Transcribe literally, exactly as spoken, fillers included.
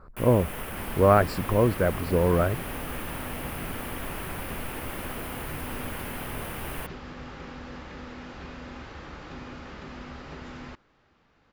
Oh, well, I suppose that was all right.